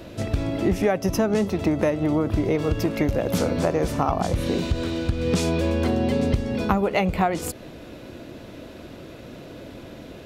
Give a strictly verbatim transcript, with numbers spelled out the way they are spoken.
If you are determined to do that, you will be able to do that. So that is how I see. I would encourage